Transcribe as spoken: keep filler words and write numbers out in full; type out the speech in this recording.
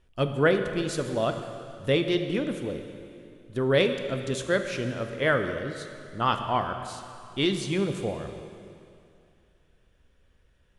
A great piece of luck, they did beautifully. The rate of description of areas, not arcs, is uniform.